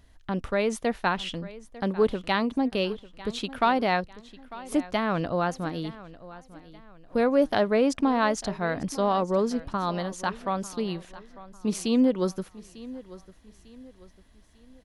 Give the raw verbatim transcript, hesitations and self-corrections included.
and praised their fashion, and would have ganged my gate, but she cried out, "Sit down, O Asma'i." Wherewith I raised my eyes to her, and saw a rosy palm in a saffron sleeve. Meseemed it was the